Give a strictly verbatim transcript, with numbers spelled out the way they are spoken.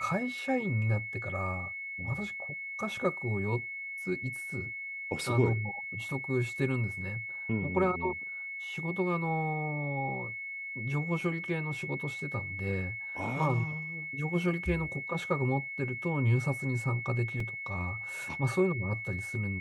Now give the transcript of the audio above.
会社員になってから、うん。私国家資格をよっつ、いつつ、あ、すあの、ごい。取得してるんですね。うんうまあ、これはあの、んうん。仕事があの、情報処理系の仕事してたんで、まあ、あのあ情報処理系の国家資格持ってると入札に参加できるとか、あ。あ、まあそういうのがあったりするん